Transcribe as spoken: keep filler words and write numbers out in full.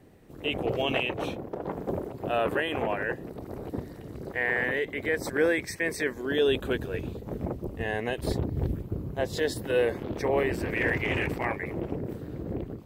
equal one inch of rainwater, and it, it gets really expensive really quickly. And that's that's just the joys of irrigated farming.